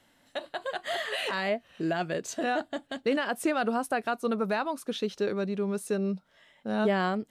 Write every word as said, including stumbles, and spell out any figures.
I love it. Ja. Lena, erzähl mal, du hast da gerade so eine Bewerbungsgeschichte, über die du ein bisschen... Ja, ja